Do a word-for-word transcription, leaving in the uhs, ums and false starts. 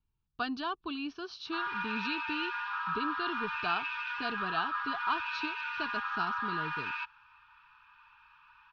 پنجاب پولیسَس چھِ D G P دِنکر Gupta سربراہ تہٕ اتھ چھِ ستتھ ساس مُلٲزِم۔